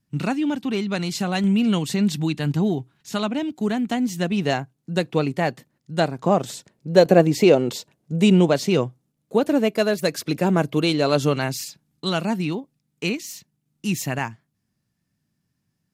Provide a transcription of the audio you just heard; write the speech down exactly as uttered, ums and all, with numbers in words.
Ràdio Martorell va néixer l'any mil nou-cents vuitanta-u. Celebrem quaranta anys de vida, d'actualitat, de records, de tradicions, d'innovació. Quatre dècades d'explicar Martorell a les ones. La ràdio és i serà.